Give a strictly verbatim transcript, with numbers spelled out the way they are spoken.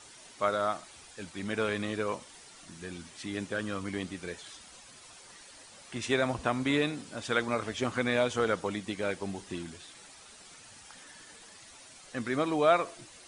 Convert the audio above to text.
para el primero de enero del siguiente año dos mil veintitrés. Quisiéramos también hacer alguna reflexión general sobre la política de combustibles. En primer lugar,